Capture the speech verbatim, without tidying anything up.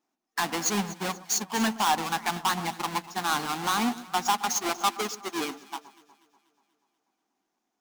Ad esempio, su come fare una campagna promozionale online basata sulla propria esperienza.